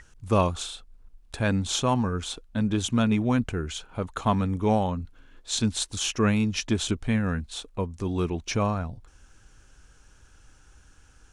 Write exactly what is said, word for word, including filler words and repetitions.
Thus, ten summers and as many winters have come and gone since the strange disappearance of the little child.